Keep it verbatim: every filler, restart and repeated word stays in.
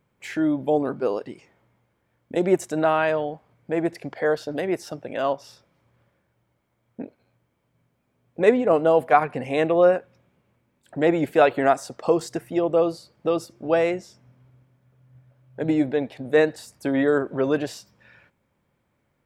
true vulnerability. Maybe it's denial, maybe it's comparison, maybe it's something else. Maybe you don't know if God can handle it. Or maybe you feel like you're not supposed to feel those, those ways. Maybe you've been convinced through your religious